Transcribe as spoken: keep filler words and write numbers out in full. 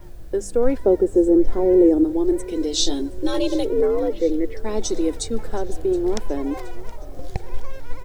The story focuses entirely on the woman's condition, not even acknowledging the tragedy of two cubs being orphaned.